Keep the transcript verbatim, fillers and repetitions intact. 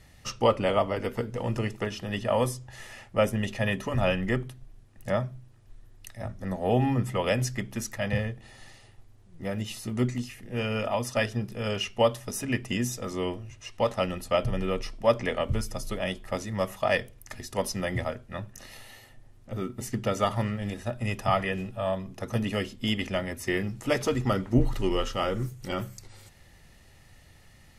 Sportlehrer, weil der, der Unterricht fällt ständig aus, weil es nämlich keine Turnhallen gibt. Ja? Ja, in Rom, in Florenz gibt es keine, ja nicht so wirklich äh, ausreichend äh, Sportfacilities, also Sporthallen und so weiter. Wenn du dort Sportlehrer bist, hast du eigentlich quasi immer frei, kriegst trotzdem dein Gehalt. Ne? Also es gibt da Sachen in, in Italien, ähm, da könnte ich euch ewig lang erzählen. Vielleicht sollte ich mal ein Buch drüber schreiben, ja.